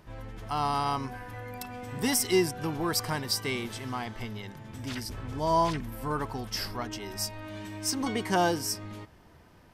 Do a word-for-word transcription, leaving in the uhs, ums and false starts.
Um, this is the worst kind of stage, in my opinion. These long vertical trudges. Simply because